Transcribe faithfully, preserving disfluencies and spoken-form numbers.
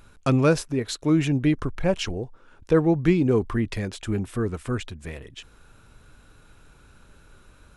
Unless the exclusion be perpetual, there will be no pretense to infer the first advantage.